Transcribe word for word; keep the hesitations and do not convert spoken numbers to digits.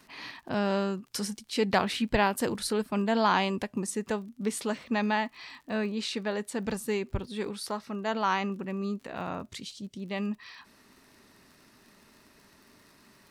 Co se týče další práce Ursuly von der Leyen, tak my si to vyslechneme již velice brzy, protože Ursula von der Leyen bude mít příští týden